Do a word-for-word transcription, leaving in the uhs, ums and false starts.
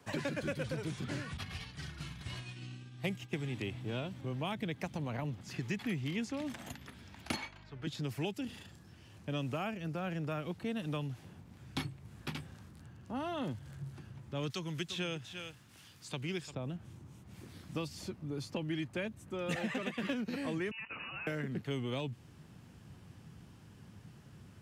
Henk, ik heb een idee. Ja? We maken een katamaran. Als je dit nu hier zo... Zo'n beetje een vlotter. En dan daar en daar en daar ook een. En dan... Ah. Dat we toch een beetje, een beetje stabieler staan, hè? Dat is de stabiliteit. De... kan ik alleen... We hebben wel...